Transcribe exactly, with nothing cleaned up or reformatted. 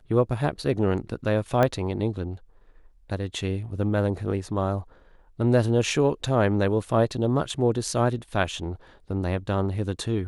You are perhaps ignorant that they are fighting in England," added she, with a melancholy smile, "and that in a short time they will fight in a much more decided fashion than they have done hitherto."